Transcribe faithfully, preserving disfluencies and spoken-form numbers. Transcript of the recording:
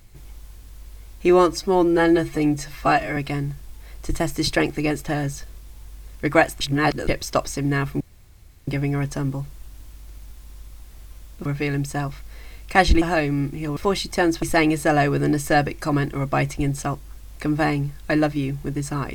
He wants more than anything to fight her again, to test his strength against hers. Regrets that the ship stops him now from giving her a tumble. He'll reveal himself. Casually home, he'll, before she turns, saying his hello with an acerbic comment or a biting insult, conveying "I love you" with his eyes.